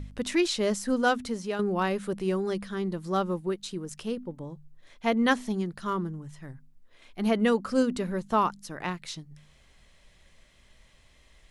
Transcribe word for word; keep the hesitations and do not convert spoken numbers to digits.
Patricius, who loved his young wife with the only kind of love of which he was capable, had nothing in common with her, and had no clue to her thoughts or actions.